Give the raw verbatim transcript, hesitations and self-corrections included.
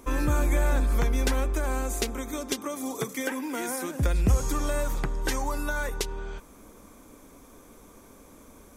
Oh my God, vai me matar. Sempre que eu te provo, eu quero mais. Isso tá no outro level, you and I.